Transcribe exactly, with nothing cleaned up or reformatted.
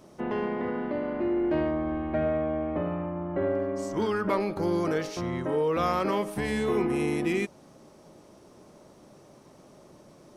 Sul bancone scivolano fiumi di